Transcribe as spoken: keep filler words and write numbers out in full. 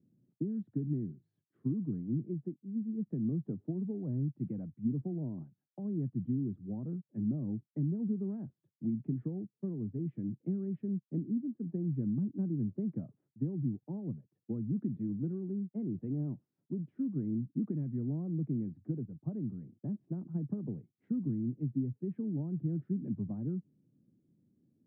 There's good news. TruGreen is the easiest and most affordable way to get a beautiful lawn. All you have to do is water and mow, and they'll do the rest. Weed control, fertilization, aeration, and even some things you might not even think of. They'll do all of it, while you can do literally anything else. With TruGreen, you can have your lawn looking as good as a putting green. That's not hyperbole. TruGreen is the official lawn care treatment provider